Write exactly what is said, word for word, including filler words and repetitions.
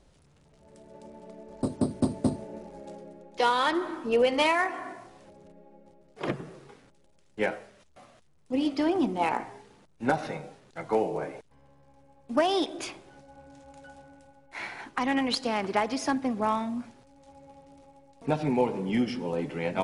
Don, you in there? Yeah. What are you doing in there? Nothing. Now go away. Wait! I don't understand. Did I do something wrong? Nothing more than usual, Adrian. Now